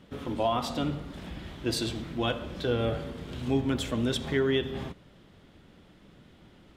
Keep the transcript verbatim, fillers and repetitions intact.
From Boston. This is what uh, movements from this period